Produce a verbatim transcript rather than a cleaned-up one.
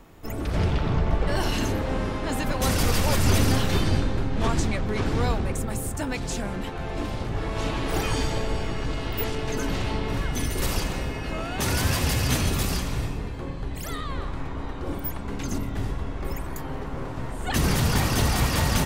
As if it wasn't reported enough. Watching it regrow makes my stomach churn.